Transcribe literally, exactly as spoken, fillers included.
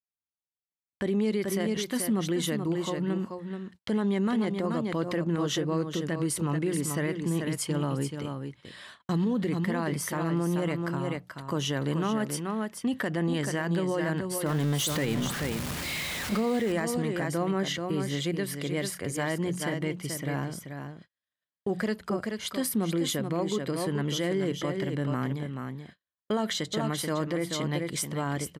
Primjerice, što smo bliže duhovnom, to nam je manje toga potrebno u životu da bismo bili sretni i cjeloviti. A mudri kralj Salomon je rekao, tko želi novac, nikada nije zadovoljan s onime što ima. Govori Jasminka Domoš iz židovske vjerske zajednice Bet Israel. Ukratko, što smo bliže Bogu, to su nam želje i potrebe manje. Lakše ćemo se odreći nekih stvari.